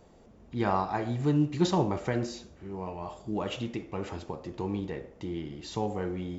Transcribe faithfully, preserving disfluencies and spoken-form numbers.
ya, I even because some of my friends who are who actually take public transport, they told me that they saw very